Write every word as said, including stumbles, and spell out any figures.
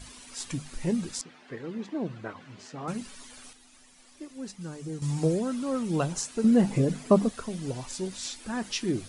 Stupendous affair, there's no mountainside. It was neither more nor less than the head of a colossal statue.